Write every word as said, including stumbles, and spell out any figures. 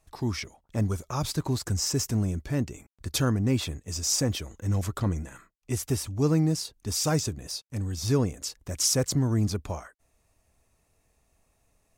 crucial. And with obstacles consistently impending, determination is essential in overcoming them. It's this willingness, decisiveness, and resilience that sets Marines apart.